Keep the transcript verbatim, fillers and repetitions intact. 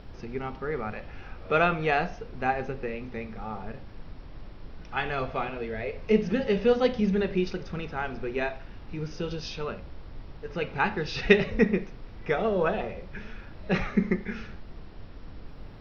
so you don't have to worry about it. But um, yes, that is a thing. Thank God. I know, finally, right? It's been. It feels like he's been impeached like twenty times, but yet he was still just chilling. It's like Packer shit. Go away.